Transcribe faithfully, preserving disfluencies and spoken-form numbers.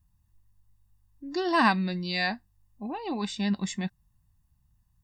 Dla mnie. Why was się uśmiech?